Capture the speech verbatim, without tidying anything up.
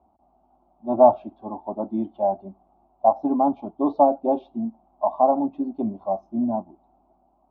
ببخشید تو رو خدا دیر کردیم. تقصیر من شد. دو ساعت گشتیم. آخرمون چیزی که میخواستیم نبود.